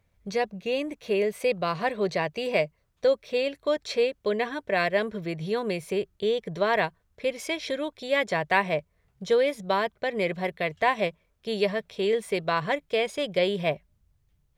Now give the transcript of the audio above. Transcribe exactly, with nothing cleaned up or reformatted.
जब गेंद खेल से बाहर हो जाती है, तो खेल को छह पुनः प्रारंभ विधियों में से एक द्वारा फिर से शुरू किया जाता है, जो इस बात पर निर्भर करता है कि यह खेल से बाहर कैसे गई है।